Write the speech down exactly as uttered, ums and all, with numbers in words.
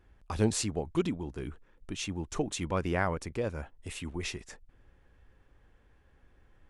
I don't see what good it will do, but she will talk to you by the hour together, if you wish it.